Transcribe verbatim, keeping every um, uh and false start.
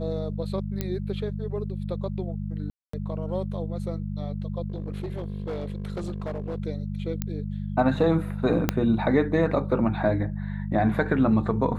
بسطني. انت شايف ايه برضه في تقدم القرارات، او مثلا تقدم الفيفا في, في اتخاذ القرارات؟ يعني انت شايف ايه؟ انا شايف في الحاجات ديت اكتر من حاجه. يعني فاكر لما طبقوا